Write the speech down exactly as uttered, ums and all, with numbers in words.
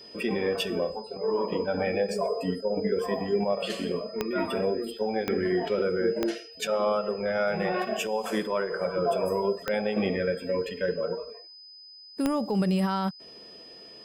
ဖြစ်နေတဲ့အချိန်မှာကျွန်တော်တို့ဒီနာမည်နဲ့ဒီပုံပြီးတော့ C D O မှာဖြစ်ပြီးတော့ဒီကျွန်တော်တို့သုံးတဲ့လူတွေအတွက်လည်းပဲခြားလုပ်ငန်းနဲ့ကြောထွေးသွားတဲ့အခါကျတော့ကျွန်တော်တို့ branding အနေနဲ့လည်းကျွန်တော်တို့ထိခိုက်ပါတယ်သူတို့ company ဟာ